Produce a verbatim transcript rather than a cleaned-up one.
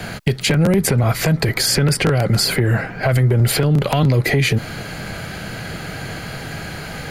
It generates an authentic, sinister atmosphere, having been filmed on location.